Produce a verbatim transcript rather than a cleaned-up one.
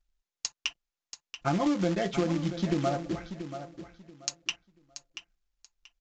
Ang'o bende achwo nigi kido marakwar?